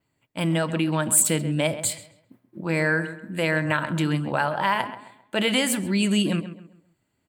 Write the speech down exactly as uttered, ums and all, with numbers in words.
and nobody wants to admit where they're not doing well at. But it is really important